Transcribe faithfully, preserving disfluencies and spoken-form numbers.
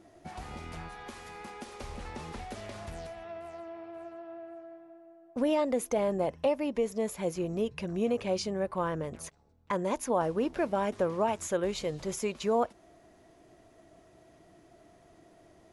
We understand that every business has unique communication requirements, and that's why we provide the right solution to suit your